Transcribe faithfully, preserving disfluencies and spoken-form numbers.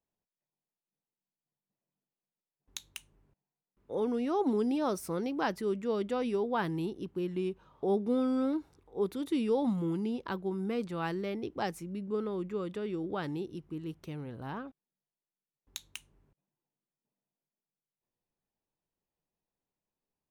Oòrùn yóò mú ní ọ̀sán nígbàtí ojú ọjọ́ yóò wà ní ìpele ọgọ́rùn-ún. Òtútù yóò mú ní aago mẹ́jọ alẹ́ nígbàtí gbígbóná ojú ọjọ́ yóò wà ní ìpele kẹrìnlá.